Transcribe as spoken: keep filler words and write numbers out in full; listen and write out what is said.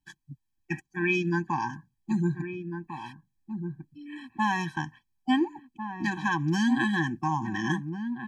เก็บสตอรี่มากกว่าเก็บสตอรี่มากกว่าได้ค่ะงั้นเดี๋ยวถามเรื่องอาหารต่อนะเรื่องอา